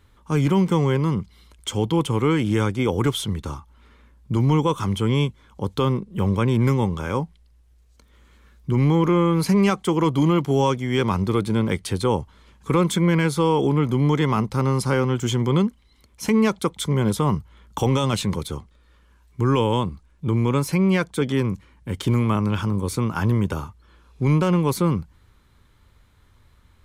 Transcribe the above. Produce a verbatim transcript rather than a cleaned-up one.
아, 이런 경우에는 저도 저를 이해하기 어렵습니다. 눈물과 감정이 어떤 연관이 있는 건가요? 눈물은 생리학적으로 눈을 보호하기 위해 만들어지는 액체죠. 그런 측면에서 오늘 눈물이 많다는 사연을 주신 분은 생리학적 측면에선 건강하신 거죠. 물론 눈물은 생리학적인 기능만을 하는 것은 아닙니다. 운다는 것은